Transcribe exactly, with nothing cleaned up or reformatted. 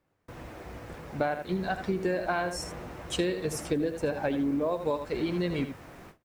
بر این عقیده است که اسکلت هیولا واقعی نمی‌بود.